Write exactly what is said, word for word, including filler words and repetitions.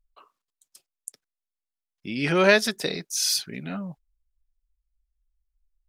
He who hesitates, we know.